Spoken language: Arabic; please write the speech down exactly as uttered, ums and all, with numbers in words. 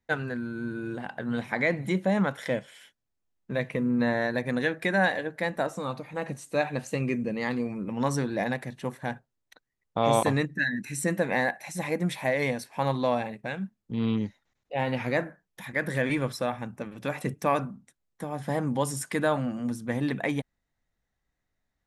من ال- من الحاجات دي فاهم هتخاف. لكن لكن غير كده غير كده انت اصلا هتروح هناك هتستريح نفسيا جدا يعني، والمناظر اللي عينك هتشوفها تحس ان اه. انت تحس ان انت يعني تحس الحاجات دي مش حقيقيه، سبحان الله يعني فاهم. امم. يعني حاجات حاجات غريبه بصراحه، انت بتروح تقعد تقعد فاهم باصص كده ومزبهل باي